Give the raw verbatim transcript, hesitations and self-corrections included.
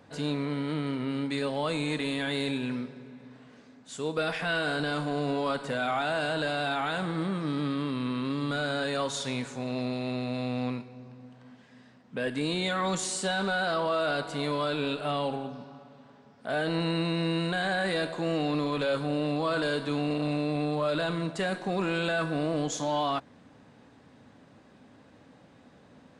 بغير علم سبحانه وتعالى عما يصفون بديع السماوات والأرض أنى يكون له ولد ولم تكن له صاحب